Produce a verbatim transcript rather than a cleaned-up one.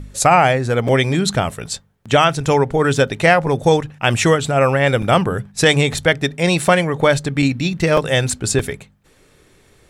size at a morning news conference. Johnson told reporters at the Capitol, quote, "I'm sure it's not a random number," saying he expected any funding request to be detailed and specific.